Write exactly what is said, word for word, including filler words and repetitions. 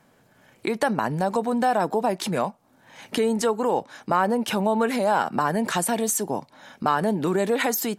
일단 만나고 본다라고 밝히며 개인적으로 많은 경험을 해야 많은 가사를 쓰고 많은 노래를 할 수 있다.